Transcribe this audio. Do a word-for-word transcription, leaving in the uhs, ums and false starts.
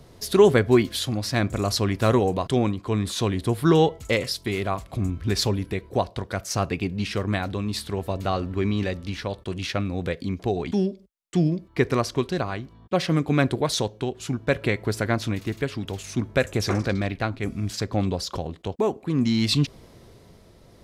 Strove poi sono sempre la solita roba, Tony con il solito flow e Sfera con le solite quattro cazzate che dice ormai ad ogni strofa dal duemiladiciotto diciannove in poi. Tu, tu che te l'ascolterai, lasciami un commento qua sotto sul perché questa canzone ti è piaciuta o sul perché secondo te merita anche un secondo ascolto. Boh, quindi sinceramente